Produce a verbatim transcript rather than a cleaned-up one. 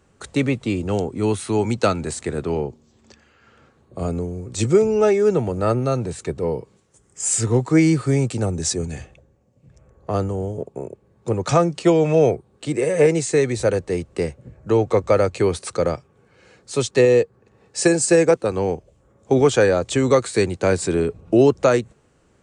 クティビティの様子を見たんですけれど、あの自分が言うのもなんなんですけど、すごくいい雰囲気なんですよね。あのこの環境もきれいに整備されていて、廊下から教室から、そして先生方の保護者や中学生に対する応対